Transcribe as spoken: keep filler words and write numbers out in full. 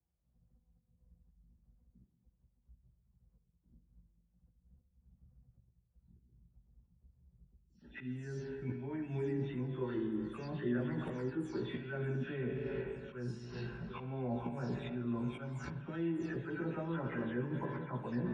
Sí, es muy, muy distinto y cómo se llaman, como dices, pues sí, realmente, pues, ¿cómo, cómo decirlo? Bueno, estoy, estoy tratando de aprender un poco japonés,